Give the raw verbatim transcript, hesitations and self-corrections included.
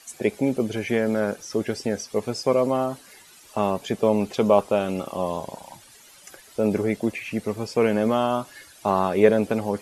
striktní, protože žijeme současně s profesorama a přitom třeba ten, ten druhý klučičí profesory nemá a jeden ten